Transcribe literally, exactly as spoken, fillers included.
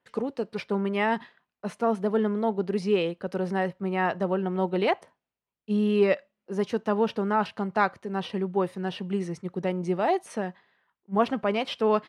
Круто то, что у меня осталось довольно много друзей, которые знают меня довольно много лет. И за счет того, что наш контакт и наша любовь, и наша близость никуда не девается, можно понять, что